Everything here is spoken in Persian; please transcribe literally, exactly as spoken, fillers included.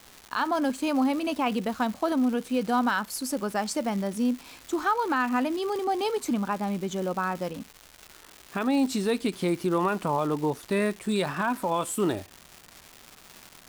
اما نکته مهم اینه که اگه بخوایم خودمون رو توی دام افسوس گذشته بندازیم، تو همون مرحله میمونیم و نمیتونیم قدمی به جلو برداریم. همه این چیزایی که کیتی رومن تا حالا گفته توی حرف آسونه.